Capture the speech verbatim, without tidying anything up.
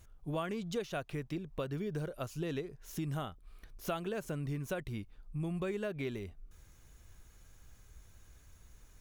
वाणिज्य शाखेतील पदवीधर असलेले सिन्हा चांगल्या संधींसाठी मुंबईला गेले.